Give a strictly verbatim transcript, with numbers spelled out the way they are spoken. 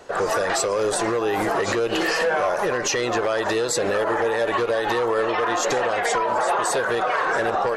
Thing. So it was really a good uh, interchange of ideas, and everybody had a good idea where everybody stood on certain specific and important